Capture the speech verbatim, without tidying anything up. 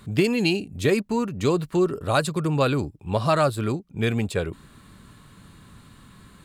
దీనిని జైపూర్, జోధ్పూర్ రాజకుటుంబాలు, మహారాజులు నిర్మించారు.